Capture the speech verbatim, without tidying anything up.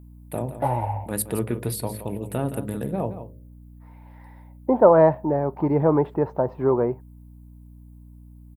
tal. Mas pelo que o pessoal falou, tá, tá bem legal. Então, é, né? Eu queria realmente testar esse jogo aí.